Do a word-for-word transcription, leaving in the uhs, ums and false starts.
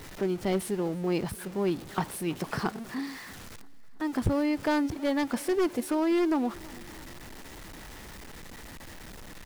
人に対する思いがすごい熱いとかなんかそういう感じで、なんか全てそういうのも